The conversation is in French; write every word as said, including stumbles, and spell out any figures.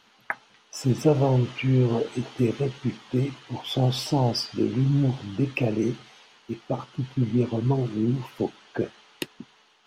Ses aventures étaient réputées pour son sens de l'humour décalé et particulièrement loufoque.